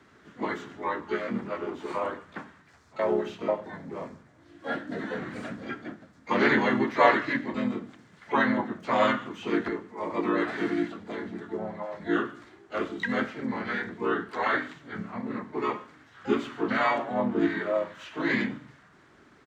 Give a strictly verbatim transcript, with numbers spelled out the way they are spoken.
places where I've been, and that is that I, I always stop when I'm done. But anyway, we'll try to keep within the framework of time for sake of uh, other activities and things that are going on here. As is mentioned, my name is Larry Price, and I'm going to put up this for now on the uh, screen.